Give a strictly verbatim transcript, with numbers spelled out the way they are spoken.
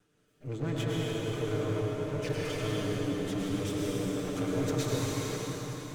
Вы знаете,